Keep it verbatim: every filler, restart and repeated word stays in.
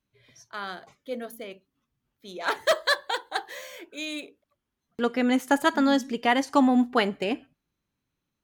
uh, que no se fía. Y lo que me estás tratando de explicar es como un puente